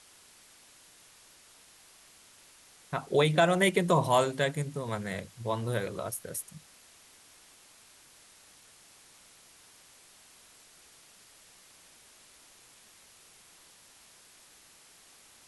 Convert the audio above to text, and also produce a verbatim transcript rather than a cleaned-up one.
হ্যাঁ, ওই কারণেই কিন্তু হলটা কিন্তু মানে বন্ধ হয়ে গেল আস্তে আস্তে।